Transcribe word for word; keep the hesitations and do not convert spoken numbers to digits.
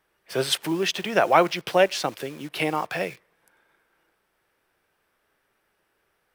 He says it's foolish to do that. Why would you pledge something you cannot pay?